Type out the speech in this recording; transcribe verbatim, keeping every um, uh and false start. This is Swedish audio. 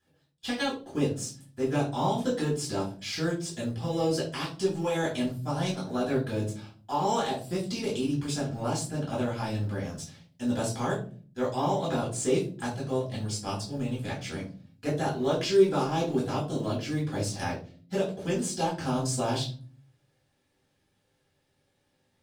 Check out Quince. They've got all the good stuff, shirts and polos, activewear, and fine leather goods, all at fifty to eighty percent less than other high-end brands. And the best part? They're all about safe, ethical, and responsible manufacturing. Get that luxury vibe without the luxury price tag. Hit up quince.com slash